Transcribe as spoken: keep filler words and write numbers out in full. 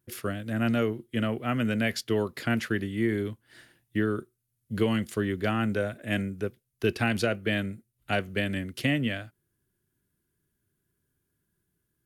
different. And I know, you know, I'm in the next door country to you. You're going for Uganda, and the the times I've been I've been in Kenya.